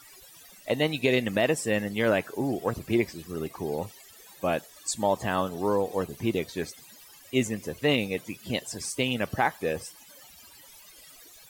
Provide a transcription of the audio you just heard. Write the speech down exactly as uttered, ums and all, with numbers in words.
And then you get into medicine, and you're like, ooh, orthopedics is really cool. But small town, rural orthopedics just isn't a thing. It, you can't sustain a practice.